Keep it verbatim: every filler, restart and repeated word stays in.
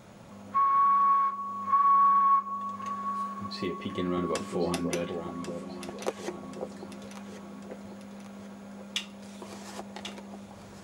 See it peaking around about four hundred.